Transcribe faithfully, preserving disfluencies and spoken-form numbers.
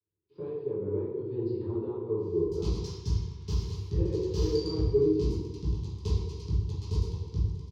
Vijf jaar bij wijkpreventie, gaan we daar ook over doorpraten. Gerrit, ben je klaar, politie?